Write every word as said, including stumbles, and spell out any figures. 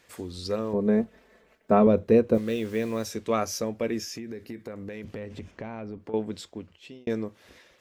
fusão, né? Tava até também vendo uma situação parecida aqui também, perto de casa, o povo discutindo.